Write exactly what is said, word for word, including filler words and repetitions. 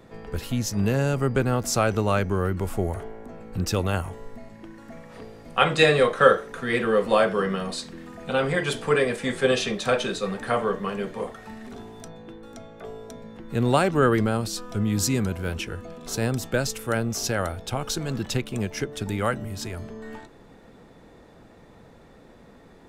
but he's never been outside the library before, until now. I'm Daniel Kirk, creator of Library Mouse, and I'm here just putting a few finishing touches on the cover of my new book. In Library Mouse, a museum adventure, Sam's best friend Sarah talks him into taking a trip to the art museum.